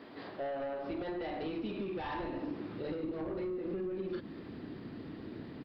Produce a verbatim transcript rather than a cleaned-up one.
uh, cement and A C P panels. Uh, nowadays everybody